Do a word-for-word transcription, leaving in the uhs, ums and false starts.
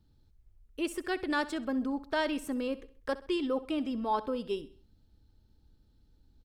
इस घटना च बंदूकधारी समेत कत्ती लोकें दी मौत होई गेई।